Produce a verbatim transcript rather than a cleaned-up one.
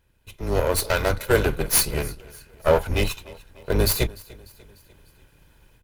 nicht nur aus einer Quelle beziehen, auch nicht, wenn es die